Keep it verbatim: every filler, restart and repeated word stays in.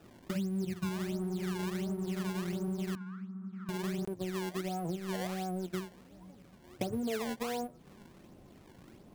सभी लोगों को